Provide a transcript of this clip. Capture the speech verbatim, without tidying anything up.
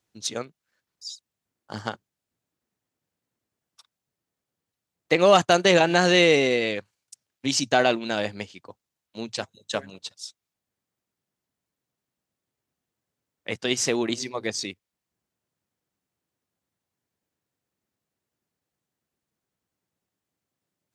Función. Ajá. Tengo bastantes ganas de visitar alguna vez México. Muchas, muchas, muchas. Estoy segurísimo que sí.